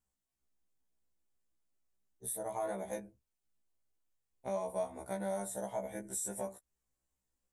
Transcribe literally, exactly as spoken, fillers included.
الصراحة أنا بحب. اه فاهمك، أنا الصراحة بحب الصيف أكتر.